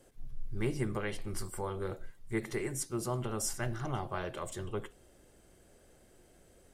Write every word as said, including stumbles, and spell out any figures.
Medienberichten zufolge wirkte insbesondere Sven Hannawald auf den Rücktritt